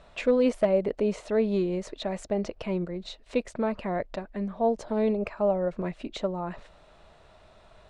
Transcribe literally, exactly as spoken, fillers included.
truly say that these three years which I spent at Cambridge fixed my character and the whole tone and colour of my future life.